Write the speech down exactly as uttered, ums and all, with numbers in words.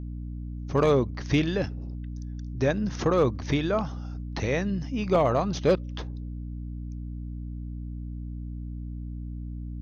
Fløgfille. Den fløgfilla, ten i galan støtt.